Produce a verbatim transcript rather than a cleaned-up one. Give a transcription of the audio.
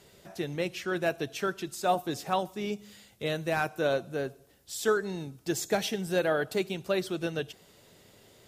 and make sure that the church itself is healthy and that the, the certain discussions that are taking place within the church